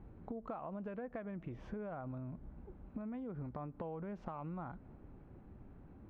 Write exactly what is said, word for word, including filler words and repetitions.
กูกะว่ามันจะได้กลายเป็นผีเสื้อมึงมันไม่อยู่ถึงตอนโตด้วยซ้ำอ่ะ